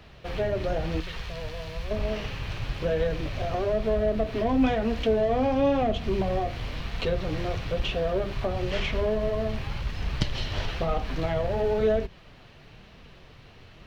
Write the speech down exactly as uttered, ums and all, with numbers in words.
But man to us not given us the child upon the shore, but now we are